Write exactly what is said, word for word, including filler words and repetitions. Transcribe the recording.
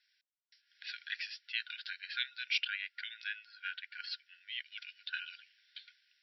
So existiert auf der gesamten Strecke kaum nennenswerte Gastronomie oder Hotellerie.